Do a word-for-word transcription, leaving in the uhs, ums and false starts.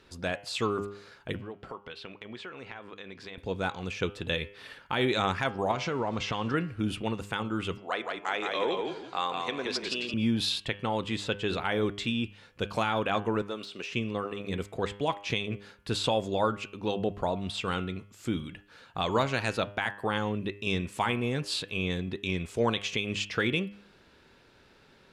that serve a real purpose. And, and we certainly have an example of that on the show today. I uh, have Raja Ramachandran, who's one of the founders of Ripe dot I O. Um, um, him and his team use technologies such as IoT, the cloud, algorithms, machine learning, and of course blockchain to solve large global problems surrounding food. Uh, Raja has a background in finance and in foreign exchange trading.